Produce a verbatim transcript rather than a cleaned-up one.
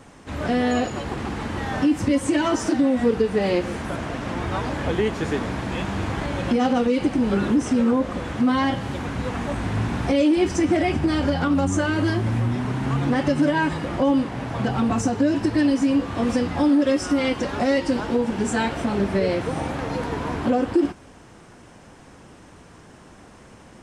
Uh, iets speciaals te doen voor de vijf. Een liedje zingen. Ja, dat weet ik niet. Misschien ook. Maar hij heeft zich gericht naar de ambassade met de vraag om de ambassadeur te kunnen zien, om zijn ongerustheid te uiten over de zaak van de vijf. Alors,